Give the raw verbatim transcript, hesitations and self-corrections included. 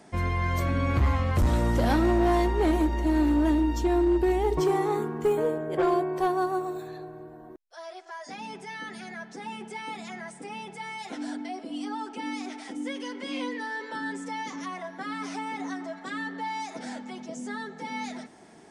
Tawane telanjang berjati rata. But if I lay down and I play dead and I stay dead, maybe you'll get sick of being the monster out of my head, under my bed. Think you're something.